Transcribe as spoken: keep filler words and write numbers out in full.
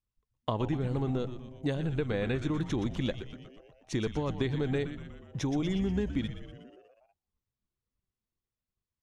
അവധി വേണമെന്ന് ഞാൻ എന്റെ മാനേജരോട് ചോദിക്കില്ല. ചിലപ്പോ അദ്ദേഹം എന്നെ ജോലിയിൽ നിന്നേ പിരി